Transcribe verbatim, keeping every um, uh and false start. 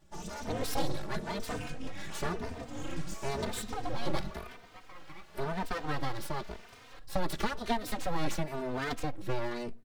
Lalu saya membaca satu Mexico America. And we're going to talk about that in a second. So it's a complicated situation, and we watch it very